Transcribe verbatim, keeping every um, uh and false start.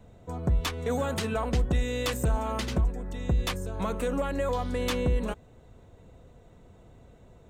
iwe ndzi langutisa makhelwane wa mina.